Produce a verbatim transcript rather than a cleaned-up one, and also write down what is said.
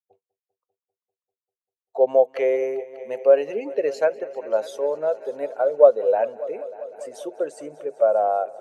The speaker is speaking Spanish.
Como que me parecería interesante por la zona tener algo adelante, así súper simple para